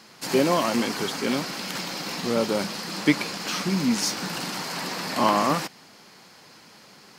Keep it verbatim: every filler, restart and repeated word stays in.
Steno, I'm in Steno, where the big trees are.